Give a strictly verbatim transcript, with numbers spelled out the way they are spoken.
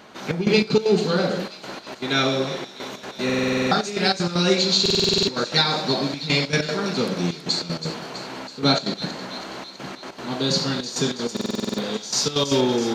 And we've been cool forever. You know, yeah, our as a relationship worked out, but we became better friends over the years. So, what about you? My best friend is Tim. So